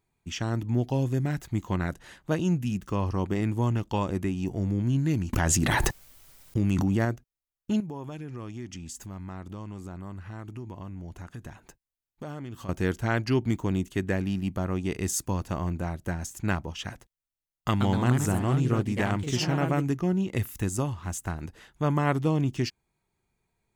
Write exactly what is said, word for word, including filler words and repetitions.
ایشند مقاومت می کند و این دیدگاه را به عنوان قاعده‌ای عمومی نمی‌پذیرد. او می‌گوید این باور رایجی است و مردان و زنان هر دو به آن معتقدند. به همین خاطر تعجب می‌کنید که دلیلی برای اثبات آن در دست نباشد. اما من زنانی را دیدم که شنوندگانی افتضاح هستند و مردانی که